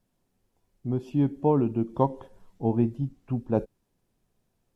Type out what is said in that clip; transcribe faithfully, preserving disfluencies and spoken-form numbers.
Monsieur Paul de Kock aurait dit tout Platon.